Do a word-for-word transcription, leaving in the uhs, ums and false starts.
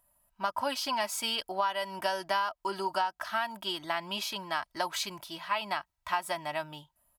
ꯃꯈꯣꯏꯁꯤꯡ ꯑꯁꯤ ꯋꯥꯔꯟꯒꯜꯗ ꯎꯂꯨꯒ ꯈꯥꯟꯒꯤ ꯂꯥꯟꯃꯤꯁꯤꯡꯅ ꯂꯧꯁꯤꯟꯈꯤ ꯍꯥꯏꯅ ꯊꯥꯖꯅꯔꯝꯃꯤ꯫